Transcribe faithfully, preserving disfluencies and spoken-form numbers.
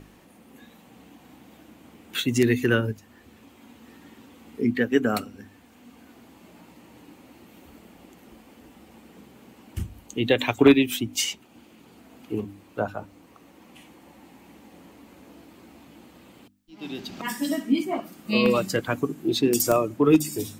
ফ্রিজে রেখে দেওয়া হয়েছে, এইটাকে দেওয়া হবে। এইটা ঠাকুরেরই ফ্রিজ রাখা। ও আচ্ছা, ঠাকুর এসে পুরোহিত